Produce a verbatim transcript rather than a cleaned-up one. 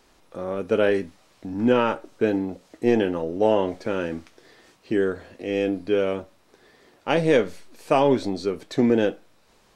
uh, that I'd not been in in a long time here, and uh, I have thousands of two-minute